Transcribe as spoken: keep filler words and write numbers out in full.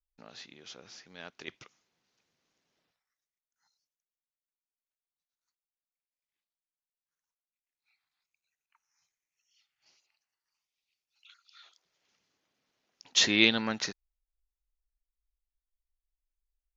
No, así, o sea, sí me da trip. Sí, no manches.